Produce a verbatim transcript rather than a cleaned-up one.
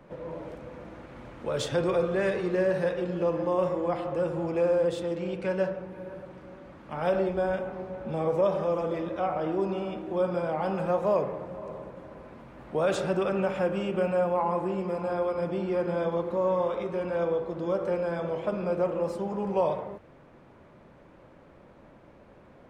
وأشهد أن لا إله إلا الله وحده لا شريك له علم ما ظهر للأعين وما عنها غاب. وأشهد أن حبيبنا وعظيمنا ونبينا وقائدنا وقدوتنا محمدًا رسول الله